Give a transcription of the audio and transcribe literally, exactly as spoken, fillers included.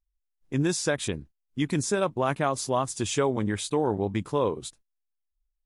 In this section, you can set up blackout slots to show when your store will be closed.